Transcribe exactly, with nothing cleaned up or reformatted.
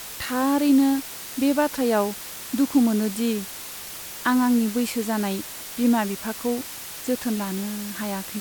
थारैनो बे बाथ्रायाव दुखु मोनो दि आं आंनि बैसो जानाय बिमा बिफाखौ जोथोन लानो हायाखै।